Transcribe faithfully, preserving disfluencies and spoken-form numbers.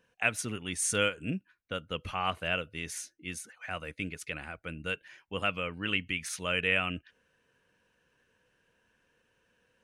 absolutely certain that the path out of this is how they think it's going to happen, that we'll have a really big slowdown.